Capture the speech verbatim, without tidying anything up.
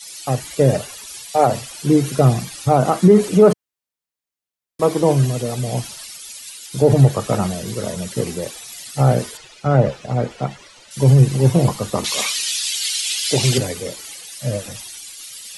あって、はい、美術館、はい、あ、広島マクドームまではもうごふんもかからないぐらいの距離で、はい、はい、はい、あ、ごふん、ごふんはかかるか。ごふんぐらいで、え